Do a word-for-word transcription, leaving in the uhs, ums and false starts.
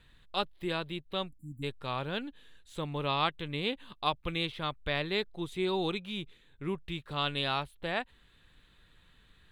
हत्या दी धमकी दे कारण सम्राट ने अपने शा पैह्‌लें कुसै होर गी रुट्टी खाने आस्तै